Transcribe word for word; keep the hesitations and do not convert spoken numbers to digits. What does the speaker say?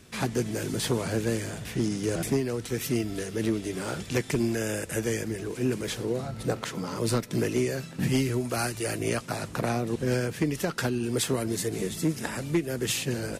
حددنا المشروع هدايا في اثنين وثلاثين مليون دينار، لكن هذا يعمل إلا مشروع ناقشه مع وزارة المالية فيه، ومن بعد يعني يقع قرار في نطاق المشروع الميزانية الجديد. حبينا باش